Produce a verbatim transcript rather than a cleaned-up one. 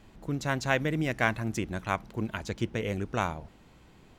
คุณชาญชัยไม่ได้มีอาการทางจิตนะครับคุณอาจจะคิดไปเองหรือเปล่า